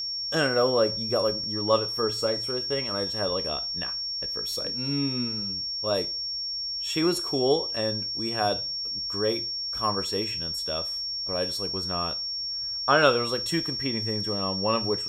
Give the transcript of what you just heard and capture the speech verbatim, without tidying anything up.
I don't know, like, you got, like, your love at first sight sort of thing, and I just had, like, a nah at first sight. Mm. Like, she was cool, and we had great conversation and stuff, but I just, like, was not... I don't know, there was, like, two competing things going on, one of which